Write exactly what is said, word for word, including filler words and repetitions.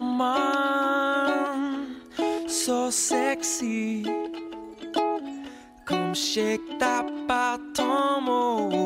Mom, so sexy. Come shake that bottom.